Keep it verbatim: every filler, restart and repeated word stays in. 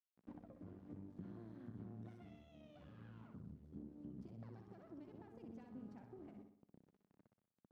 चिंता मत करो, मेरे पास एक जादुई चाकू है।